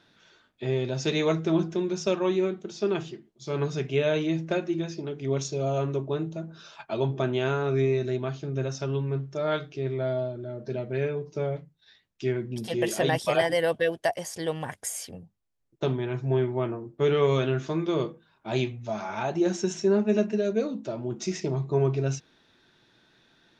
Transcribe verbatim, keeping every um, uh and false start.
Eh, la serie igual te muestra un desarrollo del personaje. O sea, no se queda ahí estática, sino que igual se va dando cuenta, acompañada de la imagen de la salud mental, que es la, la terapeuta, que, Es que el que hay personaje de la varios, terapeuta es lo máximo. también es muy bueno. Pero en el fondo hay varias escenas de la terapeuta, muchísimas, como que las